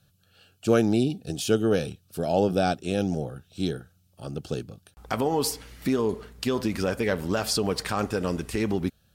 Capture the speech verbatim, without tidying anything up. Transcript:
Join me and Sugar Ray for all of that and more here on The Playbook. I almost feel guilty because I think I've left so much content on the table.